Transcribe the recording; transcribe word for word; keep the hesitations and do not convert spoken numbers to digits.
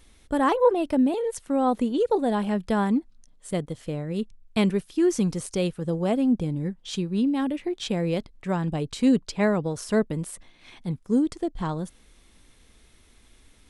"But I will make amends for all the evil that I have done," said the fairy, and refusing to stay for the wedding dinner, she remounted her chariot, drawn by two terrible serpents, and flew to the palace.